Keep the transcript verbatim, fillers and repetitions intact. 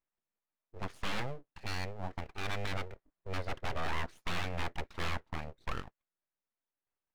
The song came with an animated music video explaining that the cat points out.